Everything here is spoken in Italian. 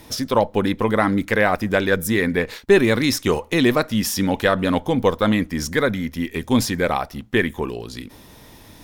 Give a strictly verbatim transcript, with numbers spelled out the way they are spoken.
troppo dei programmi creati dalle aziende per il rischio elevatissimo che abbiano comportamenti sgraditi e considerati pericolosi.